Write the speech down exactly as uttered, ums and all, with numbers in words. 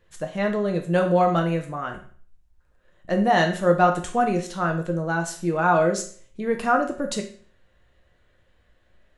It's the handling of no more money of mine. And then, for about the twentieth time within the last few hours, he recounted the particular